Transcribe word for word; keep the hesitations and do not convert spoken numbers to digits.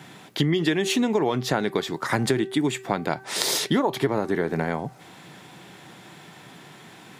김민재는 쉬는 걸 원치 않을 것이고 간절히 뛰고 싶어한다. 이걸 어떻게 받아들여야 되나요?